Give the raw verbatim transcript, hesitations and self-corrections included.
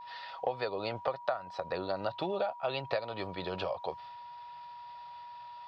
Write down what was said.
ovvero l'importanza della natura all'interno di un videogioco.